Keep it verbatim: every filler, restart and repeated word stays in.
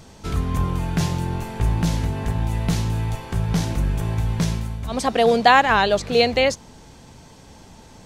Vamos a preguntar a los clientes